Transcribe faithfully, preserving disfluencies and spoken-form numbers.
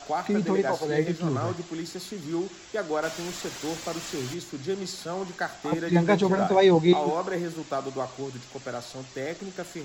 Quarta Delegacia Regional de Polícia Civil, que agora tem um setor para o serviço de emissão de carteira de identidade. A obra é resultado do acordo de cooperação técnica firmado